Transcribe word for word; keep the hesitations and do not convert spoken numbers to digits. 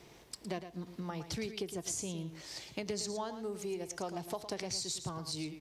that my three kids have seen. And there's one movie that's called La Forteresse Suspendue.